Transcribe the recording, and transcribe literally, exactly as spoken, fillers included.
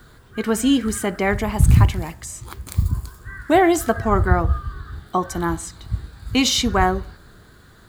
It was he who said Deirdre has cataracts. Where is the poor girl? Ultan asked. Is she well?